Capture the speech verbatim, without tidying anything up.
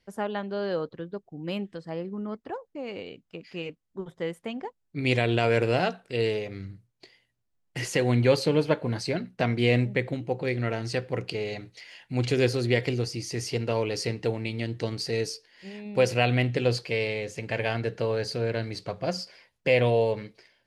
Estás hablando de otros documentos. ¿Hay algún otro que, que, que ustedes tengan? Mira, la verdad, em, según yo, solo es vacunación. También peco un Ujú. poco de ignorancia porque muchos de esos viajes los hice siendo adolescente o un niño, entonces, Mm, pues realmente los que se encargaban de todo eso eran mis papás. Pero